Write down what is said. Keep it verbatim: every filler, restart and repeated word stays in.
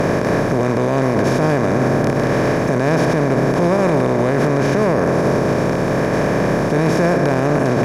the one belonging to Simon, and asked him to pull out a little way from the shore. Then he sat down and